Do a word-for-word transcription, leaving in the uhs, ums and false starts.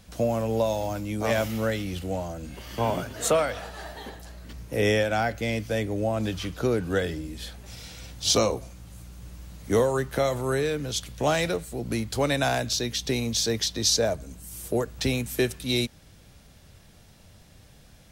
point of law, and you oh. haven't raised one. All right. Sorry. And I can't think of one that you could raise. So, your recovery, Mister Plaintiff, will be twenty-nine sixteen sixty-seven, fourteen fifty-eight.